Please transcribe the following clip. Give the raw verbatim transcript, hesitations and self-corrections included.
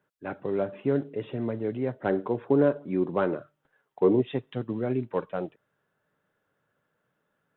La población es en mayoría francófona y urbana, con un sector rural importante.